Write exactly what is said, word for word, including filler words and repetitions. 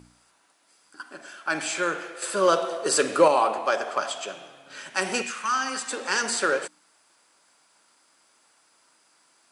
I'm sure Philip is agog by the question, and he tries to answer it.